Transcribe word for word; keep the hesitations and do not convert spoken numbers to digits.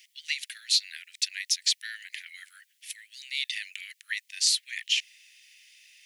We'll leave Carson out of tonight's experiment, however, for we'll need him to operate this switch.